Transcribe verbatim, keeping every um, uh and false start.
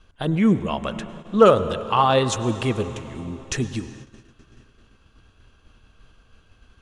And you, Robert, learn that eyes were given to you to you.